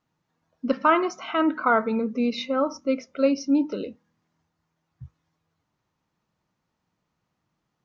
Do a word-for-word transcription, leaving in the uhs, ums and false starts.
The finest hand-carving of these shells takes place in Italy.